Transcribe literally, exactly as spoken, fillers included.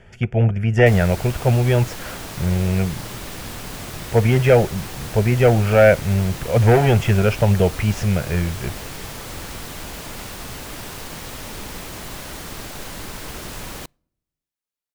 Taki punkt widzenia. No krótko mówiąc, mm, powiedział, powiedział, że mm, odwołując się zresztą do pism y,